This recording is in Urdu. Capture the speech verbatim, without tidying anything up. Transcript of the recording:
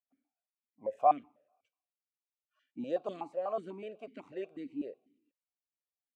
مفعول۔ یہ تو آسمان و زمین کی تخلیق دیکھیے،